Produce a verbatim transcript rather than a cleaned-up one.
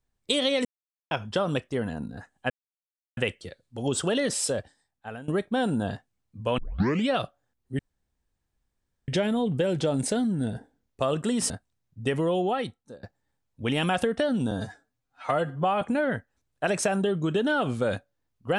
et réalisé par John McTiernan, avec Bruce Willis, Alan Rickman, Bonnie Julia, Reginald Bell Johnson, Paul Gleason, Deborah White, William Atherton, Hart Bachner, Alexander Godunov, Grant